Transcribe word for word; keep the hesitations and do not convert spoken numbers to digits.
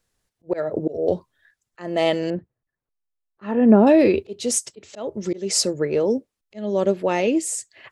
we're at war. And then, I don't know, it just, it felt really surreal in a lot of ways.